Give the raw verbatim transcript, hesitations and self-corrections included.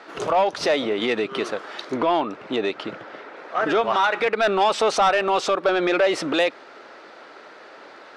frock चाहिए, ये देखिए सर, गाउन, ये देखिए जो मार्केट में नौ सौ साढ़े नौ सौ रुपए में मिल रहा है, इस ब्लैक